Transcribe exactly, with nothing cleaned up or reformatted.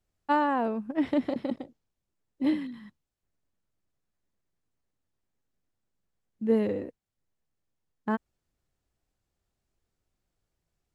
Wow. De,